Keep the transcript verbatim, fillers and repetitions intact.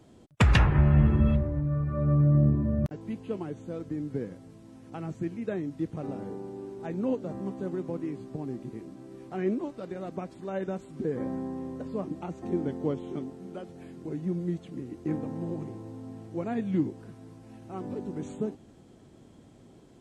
I picture myself being there. And as a leader in Deeper Life, I know that not everybody is born again. And I know that there are backsliders there. That's why I'm asking the question, that will you meet me in the morning? When I look, I'm going to be searching.